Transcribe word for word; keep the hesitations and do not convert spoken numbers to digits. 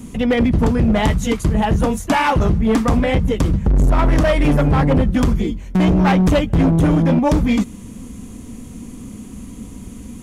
The man be pulling magics, but has his own style of being romantic. Sorry ladies, I'm not gonna do the thing like take you to the movies.